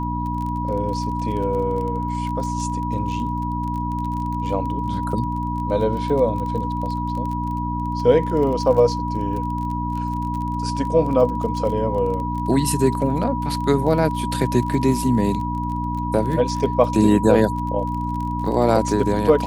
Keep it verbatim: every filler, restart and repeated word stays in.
Euh, c'était, euh, je sais pas si c'était Engie, j'ai un doute. D'accord. Mais elle avait fait, ouais, en effet, une expérience comme ça. C'est vrai que ça va, c'était, c'était convenable comme salaire. Euh... Oui, c'était convenable parce que voilà, tu traitais que des emails. T'as vu? Elle, c'était parti. T'es derrière. Bon. Voilà, t'es derrière.